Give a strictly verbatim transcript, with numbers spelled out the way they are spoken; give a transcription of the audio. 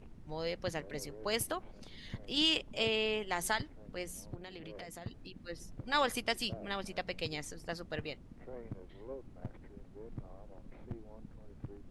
acomode pues al presupuesto. Y eh, la sal, pues una librita de sal y pues una bolsita así, una bolsita pequeña, eso está súper bien.